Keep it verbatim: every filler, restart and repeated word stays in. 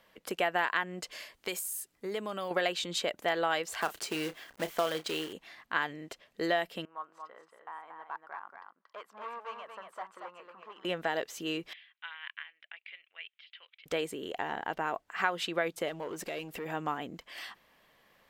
together, and this liminal relationship their lives have to mythology and lurking monsters uh, in the background. It's moving, it's unsettling, it completely envelops you, uh, and I couldn't wait to talk to Daisy uh, about how she wrote it and what was going through her mind.